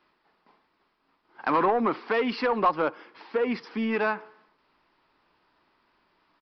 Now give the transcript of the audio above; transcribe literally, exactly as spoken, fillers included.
En waarom een feestje? Omdat we feest vieren.